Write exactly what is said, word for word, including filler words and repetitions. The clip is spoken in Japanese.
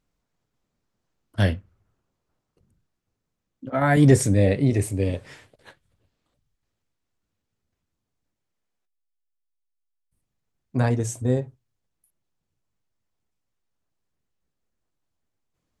はい。ああ、いいですね。いいですね。ないですね。